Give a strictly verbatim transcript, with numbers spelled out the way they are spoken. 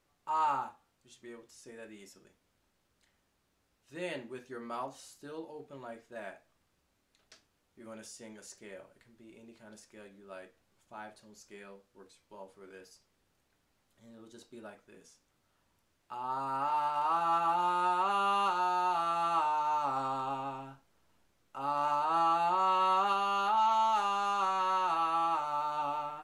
ah, you should be able to say that easily. Then, with your mouth still open like that, you're going to sing a scale. It can be any kind of scale you like. Five-tone scale works well for this. And it'll just be like this. Ah, ah, ah.